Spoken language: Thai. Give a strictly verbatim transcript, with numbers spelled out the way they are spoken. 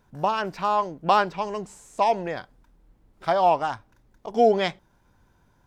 บ้านช่องบ้านช่องต้องซ่อมเนี่ยใครออกอ่ะก็กูไง